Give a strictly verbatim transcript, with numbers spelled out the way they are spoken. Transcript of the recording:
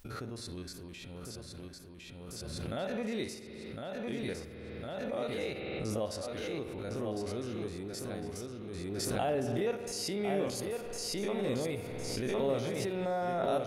Выходу с выставочного, с выставочного, с Надо поделись, надо поделись, надо поделись. Сдался Спешилов, у которого уже загрузилась страница. Альберт Семеновский, предположительно